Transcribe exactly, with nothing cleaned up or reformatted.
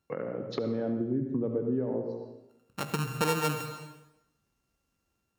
äh, zu ernähren. Wie sieht es denn da bei dir aus?